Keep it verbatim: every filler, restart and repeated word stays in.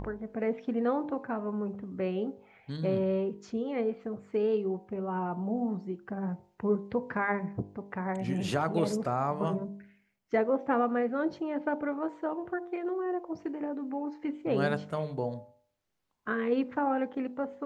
porque parece que ele não tocava muito bem, uhum. é, tinha esse anseio pela música, por tocar, tocar. Né? Já gostava. Um já gostava, mas não tinha essa aprovação porque não era considerado bom o suficiente. Não era tão bom. Aí falaram que ele passou